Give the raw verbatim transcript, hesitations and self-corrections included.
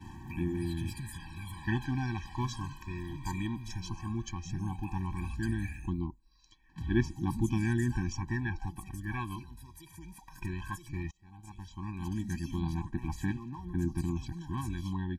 Eh, creo que una de las cosas que también se asocia mucho a ser una puta en las relaciones es cuando eres la puta de alguien, te desatiende hasta tal grado que dejas que sea la otra persona la única que pueda darte placer en el terreno sexual. Es muy habitual